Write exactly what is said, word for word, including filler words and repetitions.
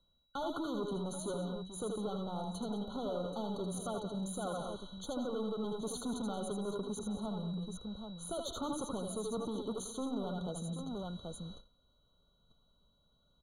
I agree with you, monsieur, said the young man, turning pale and, in spite of himself, trembling beneath the scrutinizing look of his companion. His companion. Such consequences would be extremely unpleasant. Extremely unpleasant.